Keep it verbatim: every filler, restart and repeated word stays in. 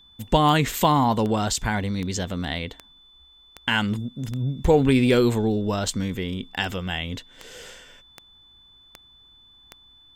by far the worst parody movies ever made, and probably the overall worst movie ever made.